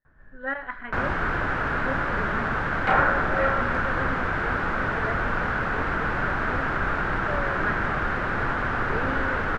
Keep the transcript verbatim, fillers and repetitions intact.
لا حاجات